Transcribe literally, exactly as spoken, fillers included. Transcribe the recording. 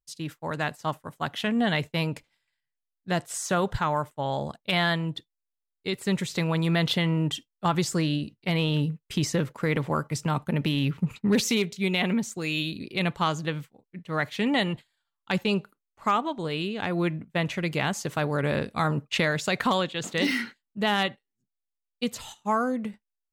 for that self-reflection. And I think that's so powerful. And it's interesting when you mentioned, obviously, any piece of creative work is not going to be received unanimously in a positive direction. And I think probably I would venture to guess, if I were to armchair psychologist it, that it's hard